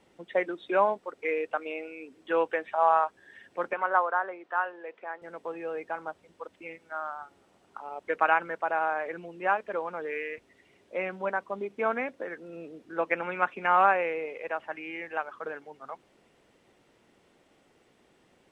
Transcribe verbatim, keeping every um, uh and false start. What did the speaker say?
mucha ilusión porque también yo pensaba, por temas laborales y tal, este año no he podido dedicarme al cien por ciento a, a prepararme para el Mundial, pero bueno, llegué en buenas condiciones, pero lo que no me imaginaba eh, era salir la mejor del mundo, ¿no?